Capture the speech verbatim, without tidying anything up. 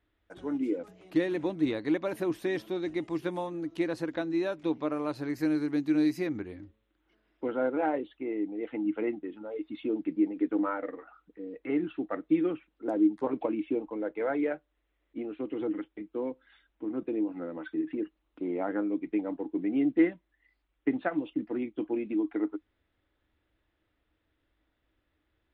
Buen día. ¿Qué le, buen día. ¿Qué le parece a usted esto de que Puigdemont quiera ser candidato para las elecciones del veintiuno de diciembre? Pues la verdad es que me deja indiferente. Es una decisión que tiene que tomar eh, él, su partido, la eventual coalición con la que vaya, y nosotros al respecto pues no tenemos nada más que decir. Que hagan lo que tengan por conveniente. Pensamos que el proyecto político que representa